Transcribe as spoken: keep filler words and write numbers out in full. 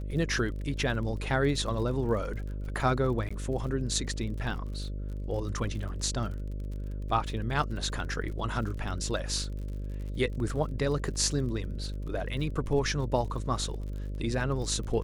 In a troop, each animal carries on a level road a cargo weighing four hundred sixteen pounds, more than twenty-nine stone, but in a mountainous country, one hundred pounds less. Yet with what delicate slim limbs, without any proportional bulk of muscle, these animals support